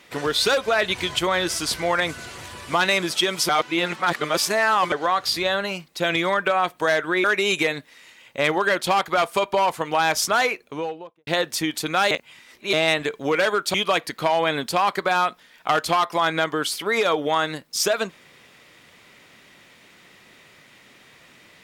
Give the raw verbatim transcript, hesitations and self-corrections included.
And we're so glad you could join us this morning. My name is Jim Saudian. Now I'm with Rock Sione, Tony Orndorff, Brad Reed, Jared Egan, and we're going to talk about football from last night. We'll look ahead to tonight, and whatever you'd like to call in and talk about. Our talk line number is three oh one seven